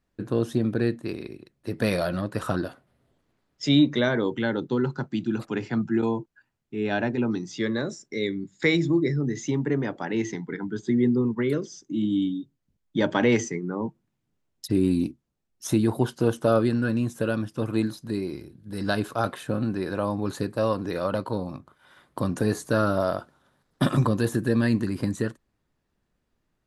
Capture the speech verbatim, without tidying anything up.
todo siempre te, te pega, ¿no? Te jala. Sí, claro, claro, todos los capítulos, por ejemplo, eh, ahora que lo mencionas, en Facebook es donde siempre me aparecen. Por ejemplo, estoy viendo un Reels y, y aparecen, ¿no? Sí, sí, yo justo estaba viendo en Instagram estos reels de, de live action de Dragon Ball Z, donde ahora con, con toda esta, con todo este tema de inteligencia